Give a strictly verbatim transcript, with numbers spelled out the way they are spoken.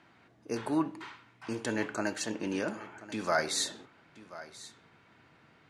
a good internet connection in your device. device.